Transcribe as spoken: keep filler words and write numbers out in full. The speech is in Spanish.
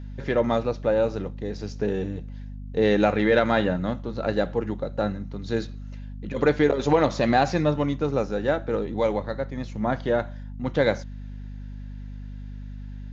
prefiero más las playas de lo que es este eh, la Ribera Maya, ¿no? Entonces, allá por Yucatán. Entonces, yo prefiero eso. Bueno, se me hacen más bonitas las de allá, pero igual Oaxaca tiene su magia, mucha gas.